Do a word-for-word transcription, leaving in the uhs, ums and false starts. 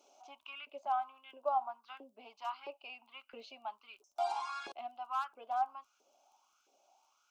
बातचीत के लिए किसान यूनियन को आमंत्रण भेजा है केंद्रीय कृषि मंत्री। अहमदाबाद प्रधानमंत्री